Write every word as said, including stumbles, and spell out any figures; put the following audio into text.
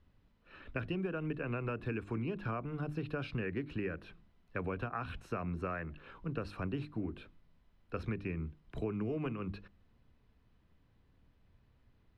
Nachdem wir dann miteinander telefoniert haben, hat sich das schnell geklärt. Er wollte achtsam sein und das fand ich gut. Das mit den Pronomen und